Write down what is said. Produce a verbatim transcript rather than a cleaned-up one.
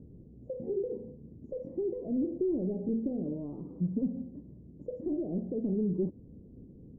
six hundred and you still a replica. Wow. six hundred I expect something good.